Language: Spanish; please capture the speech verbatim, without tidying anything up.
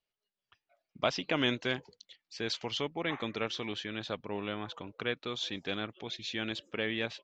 Básicamente, se esforzó por encontrar soluciones a problemas concretos sin tener posiciones previas